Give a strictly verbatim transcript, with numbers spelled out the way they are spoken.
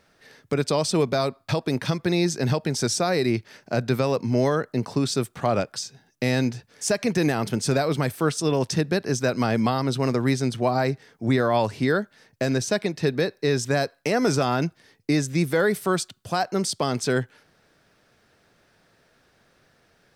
but it's also about helping companies and helping society uh, develop more inclusive products. And second announcement, so that was my first little tidbit, is that my mom is one of the reasons why we are all here. And the second tidbit is that Amazon is the very first platinum sponsor